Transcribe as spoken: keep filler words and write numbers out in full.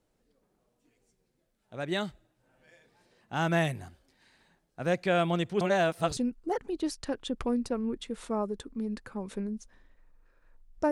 Ça va bien? Amen. Avec euh, mon épouse, on l'a... Let me just touch a point on which your father took me into confidence.